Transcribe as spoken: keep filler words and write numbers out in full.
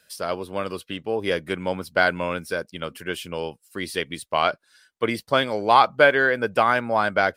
So I was one of those people. He had good moments, bad moments at, you know, traditional free safety spot, but he's playing a lot better in the dime linebacker